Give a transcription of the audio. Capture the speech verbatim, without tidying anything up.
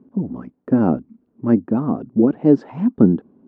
Oh my God, my God, what has happened?